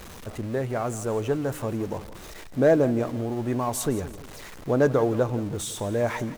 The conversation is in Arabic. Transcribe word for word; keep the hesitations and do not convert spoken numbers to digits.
الله عز وجل فريضة ما لم يأمروا بمعصية، وندعو لهم بالصلاح